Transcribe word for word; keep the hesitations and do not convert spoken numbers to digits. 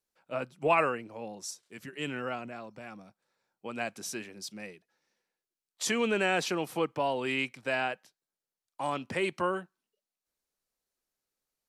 uh, watering holes if you're in and around Alabama when that decision is made. Two in the National Football League that, on paper,